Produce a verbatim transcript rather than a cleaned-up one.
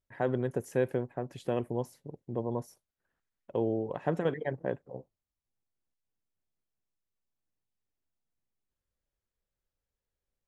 حابب ان انت تسافر، حابب تشتغل في مصر بره مصر، او حابب تعمل ايه يعني في حياتك؟